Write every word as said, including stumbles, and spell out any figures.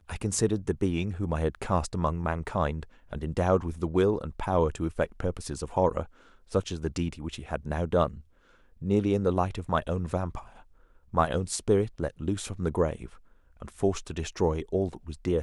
I considered the being whom I had cast among mankind, and endowed with the will and power to effect purposes of horror, such as the deed which he had now done, nearly in the light of my own vampire, my own spirit let loose from the grave, and forced to destroy all that was dear